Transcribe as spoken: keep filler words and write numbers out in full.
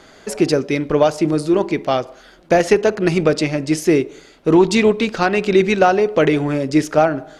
इसके चलते इन प्रवासी मजदूरों के पास पैसे तक नहीं बचे हैं, जिससे रोजी रोटी खाने के लिए भी लाले पड़े हुए हैं, जिस कारण